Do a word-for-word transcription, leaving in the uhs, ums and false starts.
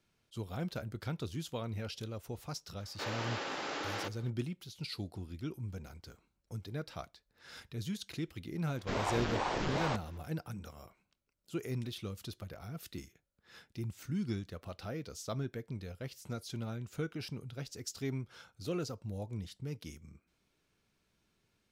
So reimte ein bekannter Süßwarenhersteller vor fast dreißig Jahren, als er seinen beliebtesten Schokoriegel umbenannte. Und in der Tat, der süß-klebrige Inhalt war derselbe, nur der Name ein anderer. So ähnlich läuft es bei der AfD. Den Flügel der Partei, das Sammelbecken der rechtsnationalen, völkischen und Rechtsextremen, soll es ab morgen nicht mehr geben.